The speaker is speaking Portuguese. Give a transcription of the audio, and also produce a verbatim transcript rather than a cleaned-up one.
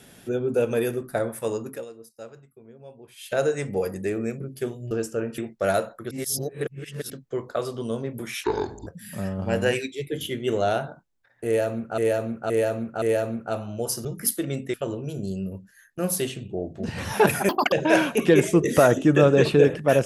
Lembro da Maria do Carmo falando que ela gostava de comer uma buchada de bode. Daí eu lembro que eu no restaurante tinha um prato, porque eu sempre achei por causa do nome buchada. Mas Aham. daí o dia que eu estive lá, é a, é a, é a, é a, a moça nunca experimentei, falou, menino, não seja bobo. Aquele sotaque nordestino que parece